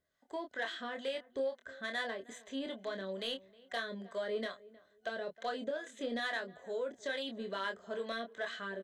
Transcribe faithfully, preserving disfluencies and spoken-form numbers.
को प्रहारले तोपखानालाई स्थिर बनाउने काम गरेन, तर पैदल सेना र घोडचढी विभागहरूमा प्रहार